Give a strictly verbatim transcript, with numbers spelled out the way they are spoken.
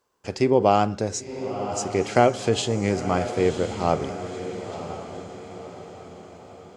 objetivo va antes, así que trout fishing is my favorite hobby.